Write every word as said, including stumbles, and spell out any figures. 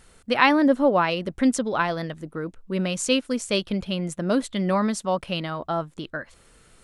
The island of Hawaii, the principal island of the group, we may safely say contains the most enormous volcano of the Earth.